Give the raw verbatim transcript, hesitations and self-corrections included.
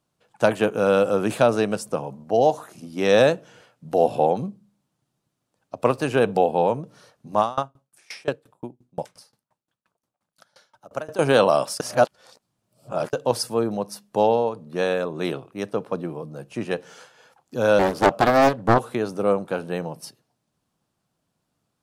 Takže vycházejme z toho. Boh je Bohom a pretože je Bohom, má všetku moc. A pretože je láska, o svoju moc podelil. Je to podivuhodné. Čiže e, za prvé, Boh je zdrojom každej moci.